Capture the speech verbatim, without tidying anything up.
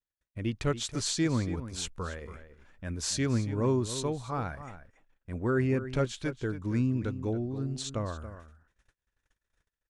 And he touched the ceiling with the spray, and the ceiling rose so high, and where he had touched it there gleamed a golden star.